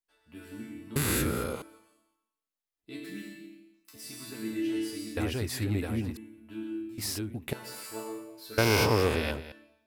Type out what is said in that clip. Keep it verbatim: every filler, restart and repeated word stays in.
devenu une autre. Et puis, si vous avez déjà essayé, déjà essayé la lune deux ou quinze fois, cela ne change rien.